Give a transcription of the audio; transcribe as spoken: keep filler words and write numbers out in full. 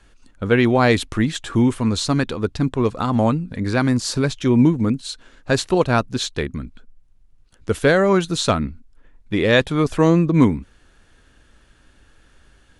A very wise priest who, from the summit of the temple of Ammon, examines celestial movements, has thought out this statement. The pharaoh is the sun, the heir to the throne the moon.